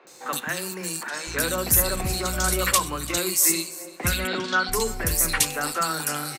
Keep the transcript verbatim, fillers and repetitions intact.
Pay me. Quiero ser millonario como Jay-Z, tener una duplex en Punta Cana,